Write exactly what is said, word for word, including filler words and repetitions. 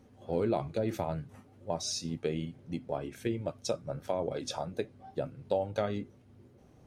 海南雞飯或是被列為非物質文化遺產的仁當雞